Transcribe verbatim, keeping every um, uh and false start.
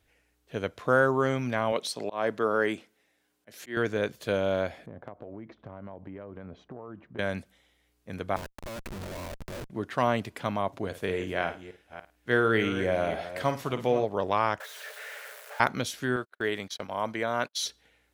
to the prayer room. Now it's the library. I fear that uh, in a couple of weeks' time I'll be out in the storage bin in the back. We're trying to come up with a uh, very uh, comfortable, relaxed atmosphere, creating some ambiance